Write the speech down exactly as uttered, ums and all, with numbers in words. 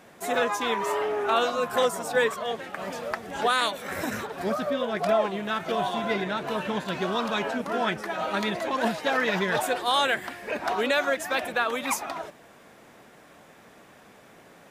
The other teams. I was in the closest race. Oh, wow. What's it feeling like knowing you knocked off C B A, you knocked off Coastal Lake, you won by two points? I mean, it's total hysteria here. It's an honor. We never expected that. We just